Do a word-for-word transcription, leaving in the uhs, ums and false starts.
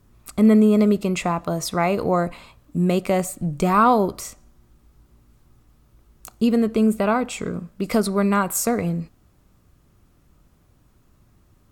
And then the enemy can trap us, right? Or make us doubt even the things that are true because we're not certain.